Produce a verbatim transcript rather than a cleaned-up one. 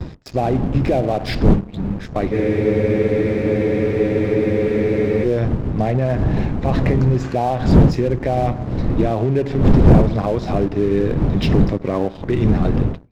zwei Gigawattstunden Speicher. Meiner Fachkenntnis nach so circa ja, hundertfünfzigtausend Haushalte den Stromverbrauch beinhaltet.